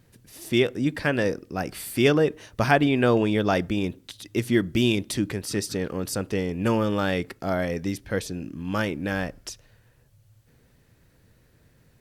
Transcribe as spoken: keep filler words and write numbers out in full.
feel, you kind of like feel it, but how do you know when you're like being, if you're being too consistent on something, knowing like, all right, this person might not